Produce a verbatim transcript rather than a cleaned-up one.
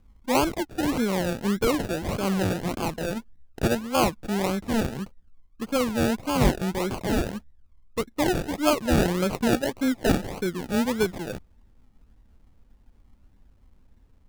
One occasionally embraces someone or other out of love for mankind, because they cannot embrace her, but faith without them must never confess to the individual.